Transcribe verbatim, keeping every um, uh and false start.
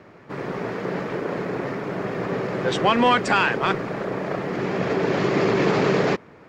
Just one more time, huh?